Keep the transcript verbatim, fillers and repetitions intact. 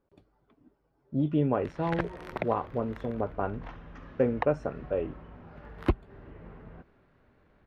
以便維修或運送物品並不神秘